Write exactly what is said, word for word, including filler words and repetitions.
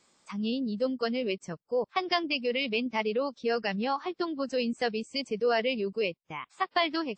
장애인 이동권을 외쳤고 한강대교를 맨 다리로 기어가며 활동보조인 서비스 제도화를 요구했다. 삭발도 했고